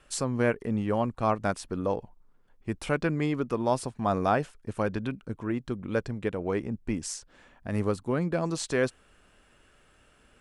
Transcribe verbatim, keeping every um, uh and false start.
somewhere in yon car that's below. He threatened me with the loss of my life if I didn't agree to let him get away in peace. And he was going down the stairs.